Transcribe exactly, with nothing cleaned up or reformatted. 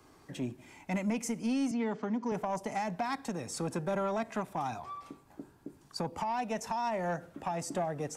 and it makes it easier for nucleophiles to add back to this, so it's a better electrophile. So pi gets higher, pi star gets